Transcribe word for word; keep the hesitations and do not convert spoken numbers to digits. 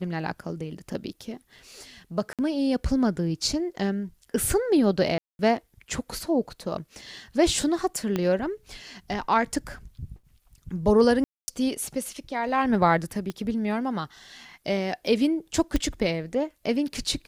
benimle alakalı değildi tabii ki. Bakımı iyi yapılmadığı için e, ısınmıyordu ev ve çok soğuktu. Ve şunu hatırlıyorum, e, artık boruların geçtiği spesifik yerler mi vardı tabii ki bilmiyorum ama e, evin çok küçük bir evdi. Evin küçük